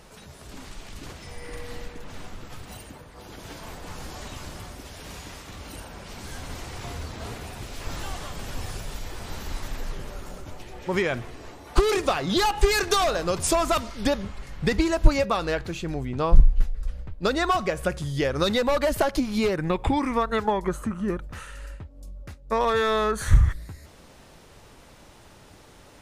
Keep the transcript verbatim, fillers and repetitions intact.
Mówiłem. Kurwa, ja pierdolę! No co za de debile pojebane, jak to się mówi, no. No nie mogę z takich gier, no nie mogę z takich gier, no kurwa nie mogę z tych gier. O Jezu.